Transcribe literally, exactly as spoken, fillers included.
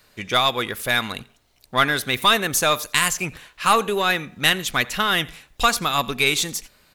your job, or your family. Runners may find themselves asking, how do I manage my time plus my obligations